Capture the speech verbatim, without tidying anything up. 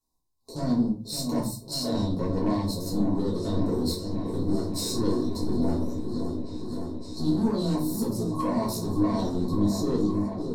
Cam scuffed sand on the last few red embers and walked slowly to the water. He knew enough of the craft of lying to be sure